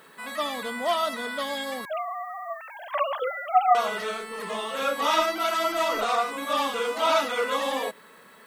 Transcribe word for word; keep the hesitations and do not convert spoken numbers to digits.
Cousin de moine long. Le cousin de moine long, la cousin de moine long.